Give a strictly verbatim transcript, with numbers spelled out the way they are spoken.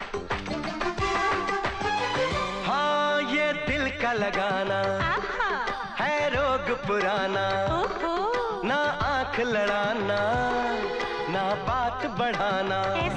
हाँ ये दिल का लगाना है रोग पुराना, ना आंख लड़ाना ना बात बढ़ाना।